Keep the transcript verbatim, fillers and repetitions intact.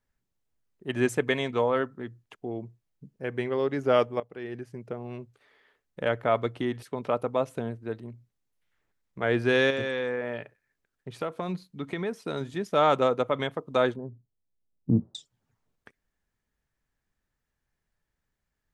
Eles recebendo em dólar, e, tipo, é bem valorizado lá pra eles, então é, acaba que eles contratam bastante ali. Mas é. A gente tá falando do que mesmo antes disso? Ah, da, da minha faculdade, né?